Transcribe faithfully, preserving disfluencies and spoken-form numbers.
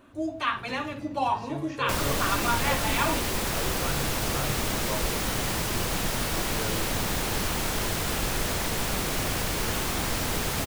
กูกะไปแล้วไงกูบอกมึงกูกะกูถามมาแรกแล้ว